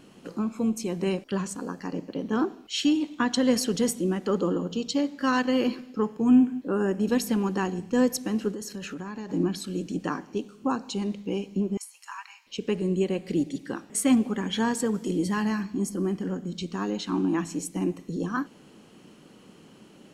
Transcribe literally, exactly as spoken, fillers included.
în funcție de clasa la care predă, și acele sugestii metodologice care propun diverse modalități pentru desfășurarea demersului didactic, cu accent pe investigare și pe gândire critică. Se încurajează utilizarea instrumentelor digitale și a unui asistent I A.